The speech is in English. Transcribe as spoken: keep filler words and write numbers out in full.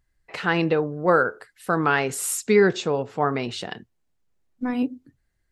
kind of work for my spiritual formation. Right.